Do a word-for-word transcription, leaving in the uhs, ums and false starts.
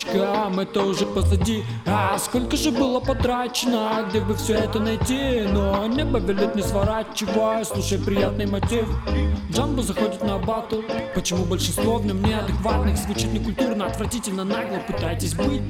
Это уже позади, а сколько же было потрачено, где бы все это найти? Но небо велит не сворачивай, слушай приятный мотив. Джамбо заходит на батл. Почему большинство в нем неадекватных? Звучит некультурно, отвратительно, нагло. Пытайтесь быть